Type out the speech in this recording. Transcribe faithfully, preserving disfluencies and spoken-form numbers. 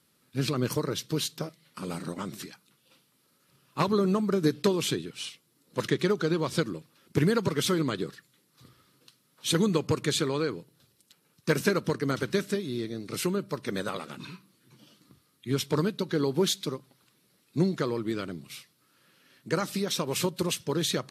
Es la mejor respuesta a la arrogancia. Hablo en nombre de todos ellos, porque creo que debo hacerlo. Primero, porque soy el mayor. Segundo, porque se lo debo. Tercero, porque me apetece y, en resumen, porque me da la gana. Y os prometo que lo vuestro nunca lo olvidaremos. Gracias a vosotros por ese apoyo.